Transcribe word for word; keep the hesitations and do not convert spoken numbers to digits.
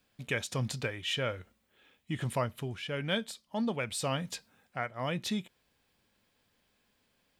guest on today's show. You can find full show notes on the website at it